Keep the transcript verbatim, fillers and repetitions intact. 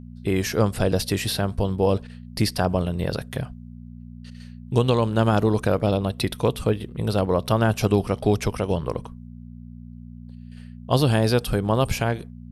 és önfejlesztési szempontból tisztában lenni ezekkel. Gondolom nem árulok el vele nagy titkot, hogy igazából a tanácsadókra, kócsokra gondolok. Az a helyzet, hogy manapság